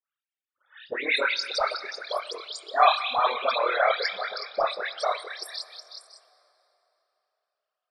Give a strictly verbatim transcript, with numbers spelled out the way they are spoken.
Ja niitä sitten tarvitsee vastuullisesti. Ja mä haluan sanoa yhä asian, mä en ole vastuullisesti.